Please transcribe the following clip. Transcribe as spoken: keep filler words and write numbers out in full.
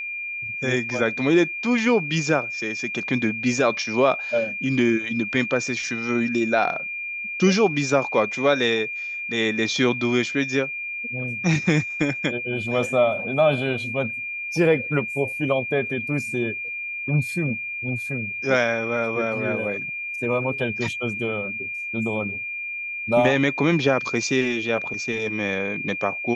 Donc, voilà. Exactement. Il est toujours bizarre. C'est, c'est quelqu'un de bizarre, tu vois. Ouais. Il ne, il ne peint pas ses cheveux. Il est là. Toujours bizarre, quoi. Tu vois, les, les, les surdoués, je peux dire. Mm. Je, je vois ça. Et non, je, je vois direct le profil en tête et tout. C'est une fume, une fume. Ouais, ouais, Je te ouais, dis, ouais, euh, ouais. c'est vraiment quelque chose de, de, de drôle. Mais, Non, mais quand même, j'ai apprécié, j'ai apprécié mes, mes parcours.